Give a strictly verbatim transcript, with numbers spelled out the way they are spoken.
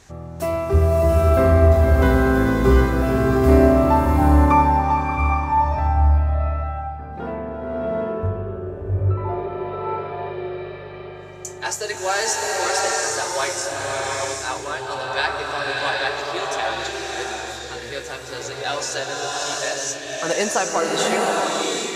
Aesthetic-wise, of course, there's that white uh, outline. On the back, they finally brought back the heel tab, which is good. On the heel tab, it says like L seven P S. On the inside part of the shoe,